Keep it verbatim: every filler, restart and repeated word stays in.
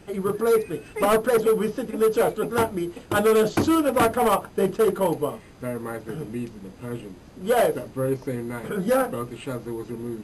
He replaced me. My replacement will be sitting in the church looking at me, and then as soon as I come out, they take over. That reminds me of the meeting of the Persians. Yes. That very same night, yeah. Belteshazzar was removed.